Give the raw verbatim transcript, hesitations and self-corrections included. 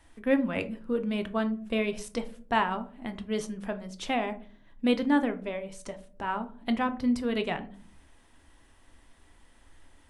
Grimwig, who had made one very stiff bow and risen from his chair, made another very stiff bow and dropped into it again.